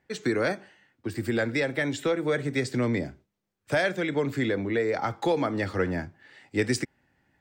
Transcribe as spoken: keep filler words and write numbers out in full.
Σπύρο, ε, που στη Φιλανδία αν κάνεις θόρυβο έρχεται η αστυνομία. Θα έρθω λοιπόν, φίλε μου, λέει, ακόμα μια χρονιά. Γιατί στη...